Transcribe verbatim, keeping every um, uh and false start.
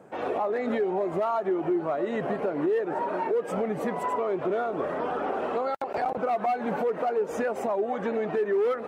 Além de Rosário do Ivaí, Pitangueiras, outros municípios que estão entrando. Então é, é um trabalho de fortalecer a saúde no interior